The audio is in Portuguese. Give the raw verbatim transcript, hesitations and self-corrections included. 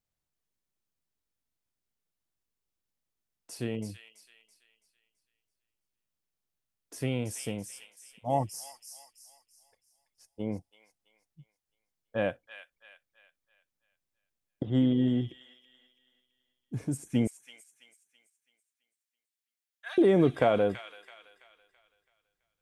Sim, sim, sim. Nossa, sim. É. E sim. É lindo, cara.